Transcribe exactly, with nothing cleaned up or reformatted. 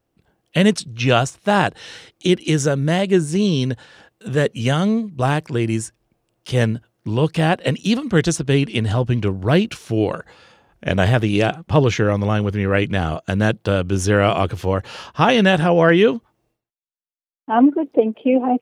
And it's just that. It is a magazine that young Black ladies can look at and even participate in helping to write for. And I have the uh, publisher on the line with me right now, Annette uh, Becerra Okafor. Hi, Annette. How are you? I'm good, thank you. Hi,